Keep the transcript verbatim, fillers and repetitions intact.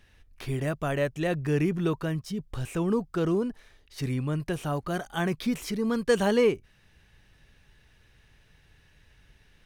खेड्यापाड्यातल्या गरीब लोकांची फसवणूक करून श्रीमंत सावकार आणखीच श्रीमंत झाले.